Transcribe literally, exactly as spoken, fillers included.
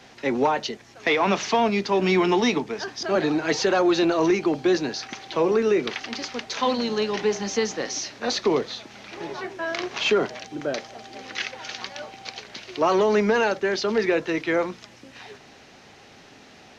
Hey, watch it. Hey, on the phone, you told me you were in the legal business. No, I didn't. I said I was in illegal business. Totally legal. And just what totally legal business is this? Escorts. Can I use your phone? Sure, in the back. A lot of lonely men out there. Somebody's got to take care of them.